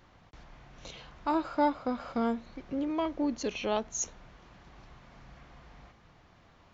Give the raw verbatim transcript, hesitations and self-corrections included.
ахахаха не могу держаться